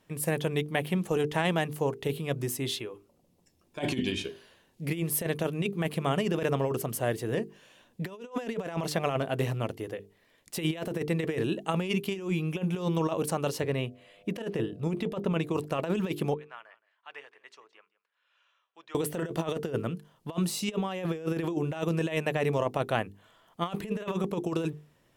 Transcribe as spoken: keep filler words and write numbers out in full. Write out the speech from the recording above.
Senator Nick McKim, for your time and for taking up this issue. Thank you, Disha. Green Senator Nick McKim ആണ് ഇതുവരെ നമ്മളോട് സംസാരിച്ചത്. ഗൗരവമേറിയ പരാമർശങ്ങളാണ് അദ്ദേഹം നടത്തിയത്. ചെയ്യാത്ത തെറ്റിന്റെ പേരിൽ അമേരിക്കയിലോ ഇംഗ്ലണ്ടിലോ നിന്നുള്ള ഒരു സന്ദർശകനെ ഇത്തരത്തിൽ നൂറ്റിപ്പത്ത് മണിക്കൂർ തടവിൽ വയ്ക്കുമോ എന്നാണ് അദ്ദേഹത്തിന്റെ ചോദ്യം. ഉദ്യോഗസ്ഥരുടെ ഭാഗത്തു നിന്നും വംശീയമായ വേർതിരിവ് ഉണ്ടാകുന്നില്ല എന്ന കാര്യം ഉറപ്പാക്കാൻ ആഭ്യന്തര വകുപ്പ് കൂടുതൽ